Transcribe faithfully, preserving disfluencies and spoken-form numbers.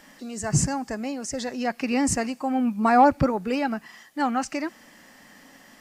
Também, ou seja, e a criança ali como um maior problema. Não, nós queremos